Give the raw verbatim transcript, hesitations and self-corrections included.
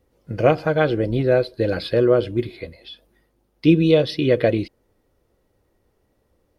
ráfagas venidas de las selvas vírgenes, tibias y acariciadas